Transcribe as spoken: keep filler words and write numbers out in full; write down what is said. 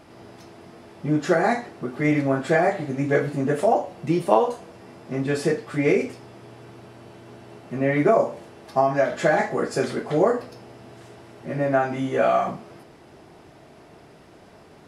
New track. We're creating one track. You can leave everything default, default and just hit create. And there you go. On that track where it says record. And then on the uh,